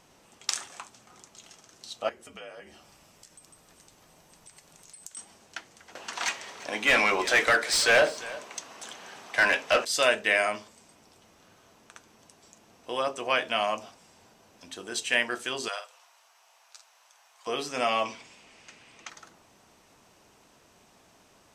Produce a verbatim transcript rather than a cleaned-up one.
spike the bag. And again, we will take our cassette, turn it upside down, pull out the white knob until this chamber fills up, close the knob,